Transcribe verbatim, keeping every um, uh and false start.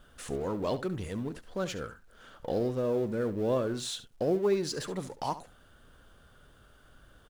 for welcomed him with pleasure, although there was always a sort of awkward